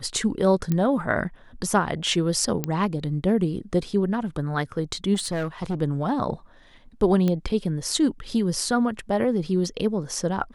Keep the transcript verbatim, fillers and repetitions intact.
was too ill to know her. Besides, she was so ragged and dirty that he would not have been likely to do so had he been well. But when he had taken the soup, he was so much better that he was able to sit up.